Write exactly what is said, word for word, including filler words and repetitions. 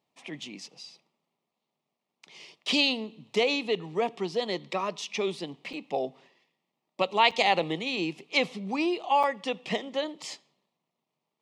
after Jesus. King David represented God's chosen people, but like Adam and Eve, if we are dependent